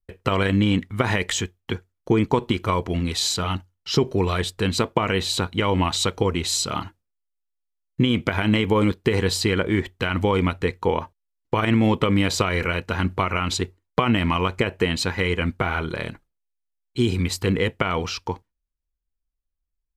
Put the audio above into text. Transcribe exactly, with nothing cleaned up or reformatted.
että olen niin väheksytty kuin kotikaupungissaan, sukulaistensa parissa ja omassa kodissaan. Niinpä hän ei voinut tehdä siellä yhtään voimatekoa, vain muutamia sairaita hän paransi panemalla kätensä heidän päälleen. Ihmisten epäusko.